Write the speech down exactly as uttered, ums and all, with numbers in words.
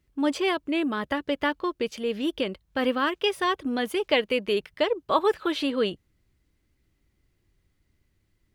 मुझे अपने माता पिता को पिछले वीकेंड परिवार के साथ मज़े करते देखकर बहुत खुशी हुई।